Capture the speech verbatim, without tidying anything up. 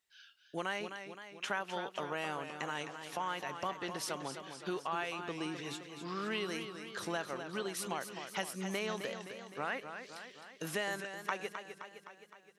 When I, when I, when I travel, travel around, around and I find, I bump into someone who I believe is really clever, really smart, has nailed it, right? Then I get